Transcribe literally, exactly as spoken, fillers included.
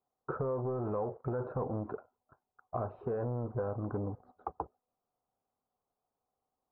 Körbe, Laubblätter und Achänen werden genutzt.